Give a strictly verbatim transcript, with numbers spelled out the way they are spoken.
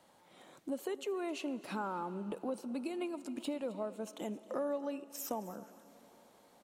The situation calmed with the beginning of the potato harvest in early summer.